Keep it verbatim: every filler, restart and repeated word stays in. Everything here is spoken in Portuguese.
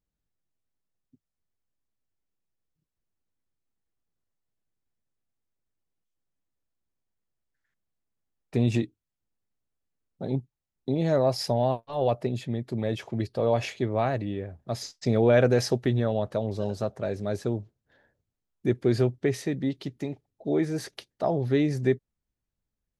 Entendi. Em, em relação ao atendimento médico virtual, eu acho que varia. Assim, eu era dessa opinião até uns anos atrás, mas eu depois eu percebi que tem coisas que talvez